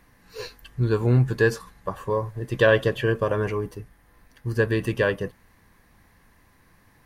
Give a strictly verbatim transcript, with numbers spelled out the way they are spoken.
Nous avons, peut-être, parfois, été caricaturés par la majorité. Vous avez été caricaturés.